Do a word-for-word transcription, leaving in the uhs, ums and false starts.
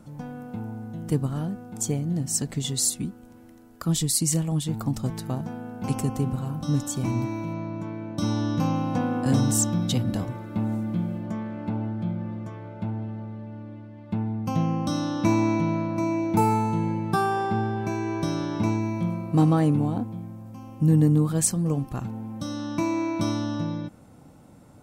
Tes bras tiennent ce que je suis quand je suis allongée contre toi et que tes bras me tiennent. Ernst Jandl. Maman et moi, nous ne nous ressemblons pas.